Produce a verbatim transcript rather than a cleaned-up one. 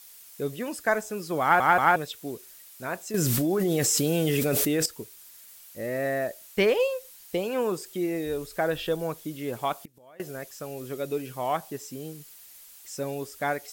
Eu vi uns caras sendo zoados, mas tipo, nada desses bullying assim, gigantesco. É, tem, tem os que os caras chamam aqui de rock boys, né? Que são os jogadores de rock, assim. Que são os caras que